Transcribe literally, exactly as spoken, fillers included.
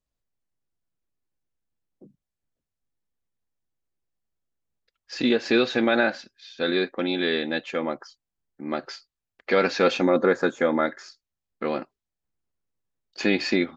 Sí, hace dos semanas salió disponible en H B O Max, Max, que ahora se va a llamar otra vez H B O Max. Pero bueno, sí, sí,